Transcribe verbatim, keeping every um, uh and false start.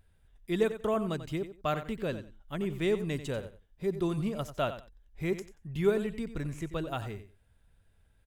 इलेक्ट्रॉनमध्ये particle आणि wave nature हे दोन्ही असतात हेच ड्युॲलिटी प्रिन्सिपल आहे.